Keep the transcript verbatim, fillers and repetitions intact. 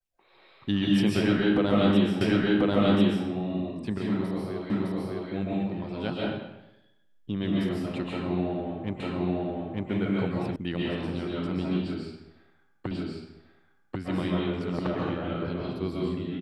Y siento que para mí es, para mí es como, siempre me gusta ir como un poquito más allá y me gusta mucho como entrar, entender cómo se, digamos, El Señor de los Anillos, pues, pues imagínate, es una película de los años dos mil